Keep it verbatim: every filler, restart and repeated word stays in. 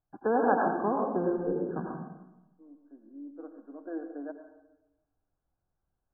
A cada ratico te despeja. Sí, pero si tú no te despegas...